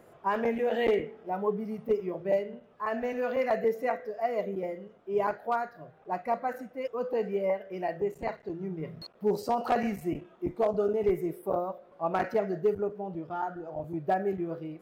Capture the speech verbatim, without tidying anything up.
améliorer la mobilité urbaine, améliorer la desserte aérienne et accroître la capacité hôtelière et la desserte numérique pour centraliser et coordonner les efforts en matière de développement durable en vue d'améliorer